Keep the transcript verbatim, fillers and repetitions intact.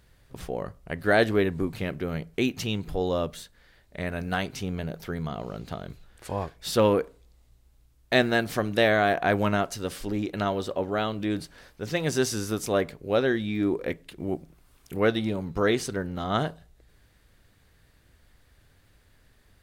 before. I graduated boot camp doing eighteen pull-ups and a nineteen-minute three-mile run time. Fuck. So, and then from there, I, I went out to the fleet, and I was around dudes. The thing is, this is it's like whether you whether you embrace it or not,